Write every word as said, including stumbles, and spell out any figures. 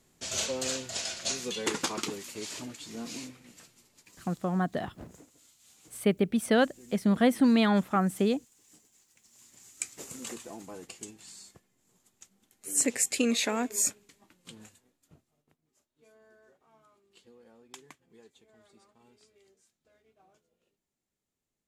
This is a very popular cake. How much is that one? Transformateur. Cet épisode est un résumé en français. Sixteen shots.